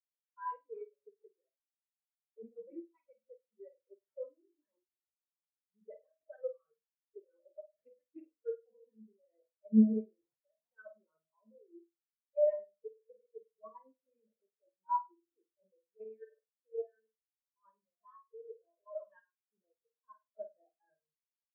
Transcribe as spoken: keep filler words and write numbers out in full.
five ways to cigarette. And the reason I get to cigarette is so many times you get that photo on, you know, it looks super cute for a couple times a minute, and then it's stressed out and on all the week. And it's, it's the one thing that just does not repeat. And the wear and tear on the back area or around, you know, the top of the, um,